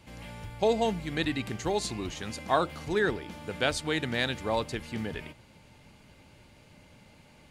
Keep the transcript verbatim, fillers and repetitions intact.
Whole home humidity control solutions are clearly the best way to manage relative humidity.